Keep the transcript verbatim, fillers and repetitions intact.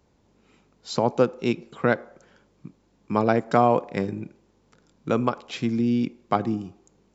salted egg crab Ma Lai Gao and Lemak Cili Padi